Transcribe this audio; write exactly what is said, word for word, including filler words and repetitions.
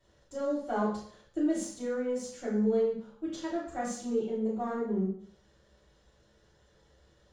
still felt the mysterious trembling which had oppressed me in the garden.